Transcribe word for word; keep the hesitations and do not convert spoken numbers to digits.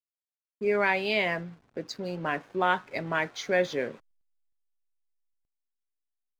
Here I am between my flock and my treasure.